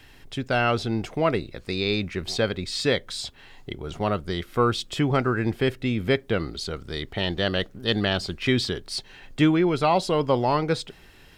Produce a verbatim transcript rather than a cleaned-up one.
two thousand twenty, at the age of seventy-six. He was one of the first two hundred fifty victims of the pandemic in Massachusetts. Dewey was also the longest